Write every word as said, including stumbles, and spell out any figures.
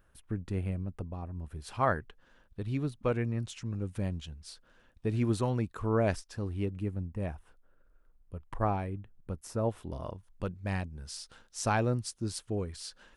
whispered to him at the bottom of his heart that he was but an instrument of vengeance, that he was only caressed till he had given death. But pride, but self-love, but madness silenced this voice,